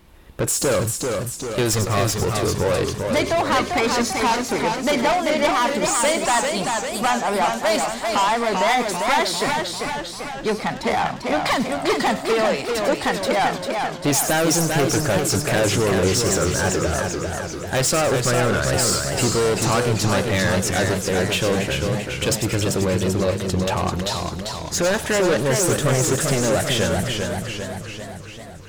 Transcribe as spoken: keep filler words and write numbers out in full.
But still, still, still, it was impossible to avoid. They don't have patience to it. They don't really have to say that in front of your face. However, their expression, you can tell. You can, you can feel it. You can tell. These thousand paper cuts of casual racism added up. I saw it with my own eyes. People talking to my parents as if they were children, just because of the way they looked and talked. So after I witnessed the twenty sixteen election,